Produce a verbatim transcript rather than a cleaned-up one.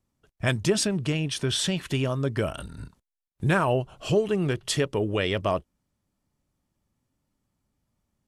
and disengage the safety on the gun. Now, holding the tip away about